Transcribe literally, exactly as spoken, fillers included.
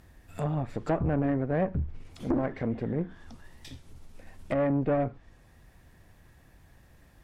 Oh, I've forgotten the name of that. It might come to me. And uh,